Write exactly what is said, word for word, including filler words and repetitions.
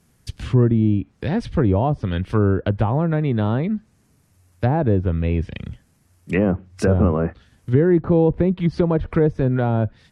It's pretty, that's pretty awesome. And for a dollar ninety-nine, that is amazing. Yeah, definitely. So, very cool. Thank you so much, Chris. And uh,